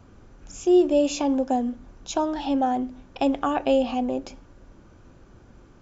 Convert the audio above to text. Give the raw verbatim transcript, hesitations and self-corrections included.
Se Ve Shanmugam, Chong Heman and R A Hamid.